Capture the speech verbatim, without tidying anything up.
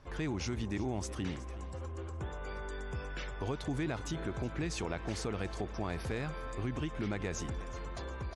Créer aux jeux vidéo en streaming. Retrouvez l'article complet sur la console rétro point F R, rubrique Le Magazine.